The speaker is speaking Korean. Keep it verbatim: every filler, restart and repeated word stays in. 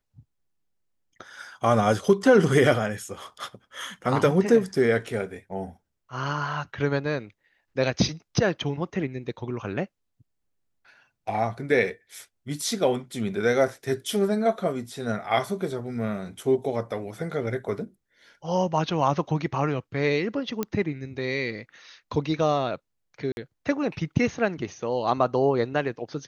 아, 나 아직 호텔도 예약 안 했어. 아, 당장 호텔. 호텔부터 예약해야 돼. 어. 아, 그러면은 내가 진짜 좋은 호텔 있는데 거기로 갈래? 아, 근데 위치가 언쯤인데 내가 대충 생각한 위치는 아속에 잡으면 좋을 것 같다고 생각을 했거든? 어, 맞아. 와서 거기 바로 옆에 일본식 호텔이 있는데 거기가 그 태국엔 비티에스라는 게 있어. 아마 너 옛날에 없었을